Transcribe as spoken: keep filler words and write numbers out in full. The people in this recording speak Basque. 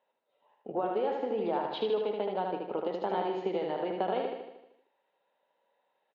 Guardia Zibila atxiloketengatik protestan ari ziren herritarrei